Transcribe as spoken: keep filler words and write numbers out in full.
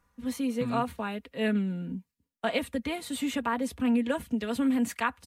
Præcis, ikke? Mm. Off-white. Øhm, og efter det, så synes jeg bare, det sprang i luften. Det var som om, han skabte